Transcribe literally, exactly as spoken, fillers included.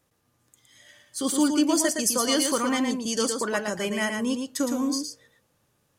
Sus últimos episodios fueron emitidos por la cadena Nicktoons.